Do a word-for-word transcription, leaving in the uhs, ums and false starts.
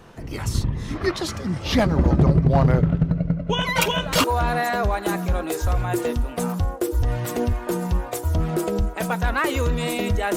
And yes, you just in general don't want to...